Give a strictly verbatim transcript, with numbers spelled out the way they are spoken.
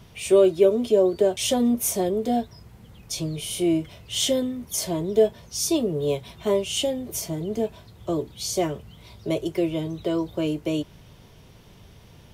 所拥有的深层的情绪、深层的信念和深层的偶像，每一个人都会被